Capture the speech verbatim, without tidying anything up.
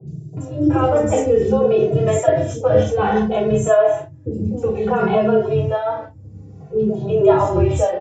Carbon tax will also be implemented to spurge large emitters to become ever greener in their operation